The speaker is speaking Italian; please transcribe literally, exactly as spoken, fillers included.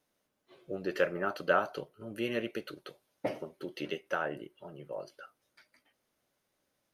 Un determinato dato non viene ripetuto, con tutti i dettagli, ogni volta.